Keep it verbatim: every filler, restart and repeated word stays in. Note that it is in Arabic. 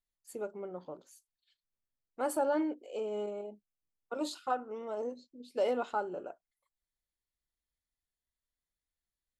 سيبك منه خالص. مثلا إيه، ملوش حل، مش مش لاقي له حل، لا.